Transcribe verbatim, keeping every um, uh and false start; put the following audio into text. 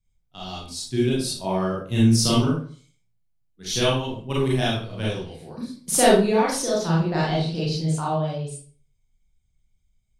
Um, students are in summer. Michelle, what do we have available for us? So we are still talking about education as always.